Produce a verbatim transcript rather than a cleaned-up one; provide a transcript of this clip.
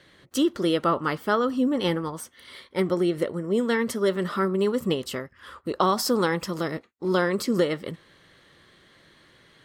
deeply about my fellow human animals and believe that when we learn to live in harmony with nature, we also learn to learn, learn to live in